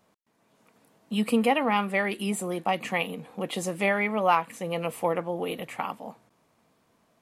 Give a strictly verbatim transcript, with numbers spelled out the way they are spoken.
You can get around very easily by train, which is a very relaxing and affordable way to travel.